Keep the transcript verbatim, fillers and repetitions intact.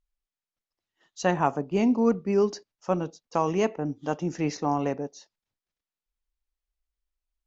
Sy hawwe gjin goed byld fan it tal ljeppen dat yn Fryslân libbet.